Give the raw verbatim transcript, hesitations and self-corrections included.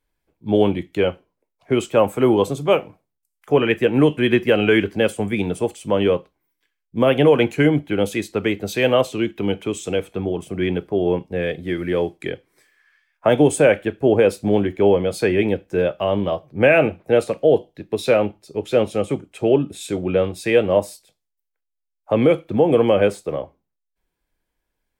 Månlycke. Hur ska han förlora? Sen så börjar kolla lite grann. Nu låter det lite grann löjligt när som vinner så ofta som man gör att marginalen krympte ju den sista biten senast. Så ryckte man ju tussen efter mål som du är inne på eh, Julia. Och eh, han går säkert på häst Månlycke A M. Jag säger inget eh, annat. Men till nästan åttio procent. Och sen så jag såg tolv solen senast. Han mötte många av de här hästarna.